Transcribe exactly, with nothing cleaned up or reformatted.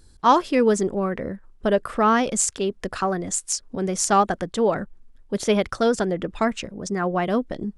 All here was in order, but a cry escaped the colonists when they saw that the door, which they had closed on their departure, was now wide open.